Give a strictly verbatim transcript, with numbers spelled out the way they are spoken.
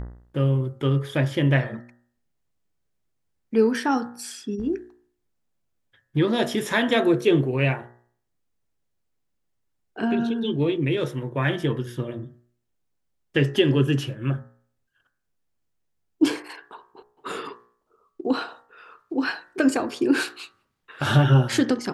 都都算现代了。刘少奇。刘少奇参加过建国呀，跟新中呃，国没有什么关系，我不是说了吗？在建国之前嘛。我我邓小平。是邓小。